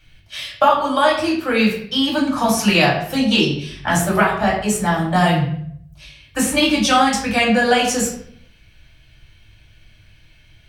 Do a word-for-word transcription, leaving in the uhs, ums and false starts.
but will likely prove even costlier for Ye, as the rapper is now known. The sneaker giant became the latest